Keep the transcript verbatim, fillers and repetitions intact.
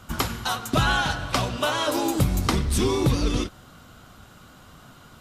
Apa kau mau?